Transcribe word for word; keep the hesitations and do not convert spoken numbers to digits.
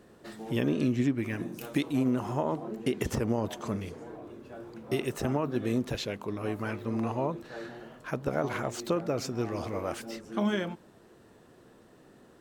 یعنی اینجوری بگم به اینها اعتماد کنیم، اعتماد به این تشکل‌های مردم نهاد، حداقل هفتاد درصد راه را رفتیم.